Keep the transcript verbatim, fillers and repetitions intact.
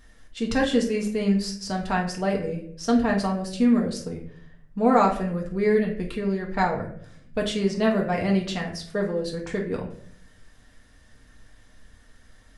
She touches these themes sometimes lightly, sometimes almost humorously, more often with weird and peculiar power, but she is never by any chance frivolous or trivial.